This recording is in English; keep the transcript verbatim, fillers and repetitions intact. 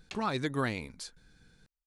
Dry the grains.